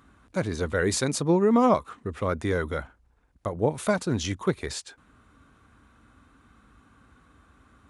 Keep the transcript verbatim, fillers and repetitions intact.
"That is a very sensible remark," replied the ogre. "But what fattens you quickest?"